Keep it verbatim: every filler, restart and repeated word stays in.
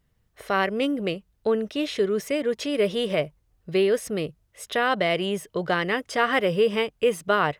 farming में, उनकी शुरू से रुचि रही है, वे उसमें, स्ट्राबैरीज़ उगाना चाह रहे हैं इस बार